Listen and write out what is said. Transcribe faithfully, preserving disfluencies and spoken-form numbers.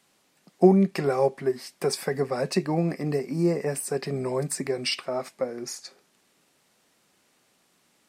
Unglaublich, dass Vergewaltigung in der Ehe erst seit den Neunzigern strafbar ist.